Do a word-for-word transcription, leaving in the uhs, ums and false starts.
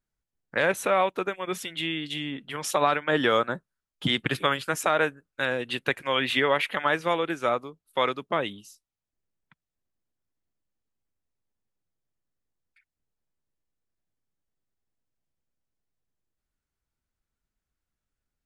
Essa alta demanda assim de, de, de um salário melhor, né? Que principalmente nessa área eh, de tecnologia eu acho que é mais valorizado fora do país.